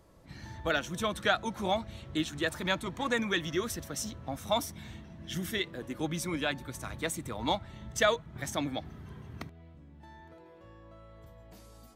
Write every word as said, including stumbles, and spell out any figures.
Voilà, je vous tiens en tout cas au courant et je vous dis à très bientôt pour des nouvelles vidéos, cette fois-ci en France. Je vous fais des gros bisous au direct du Costa Rica, c'était Roman. Ciao, reste en mouvement.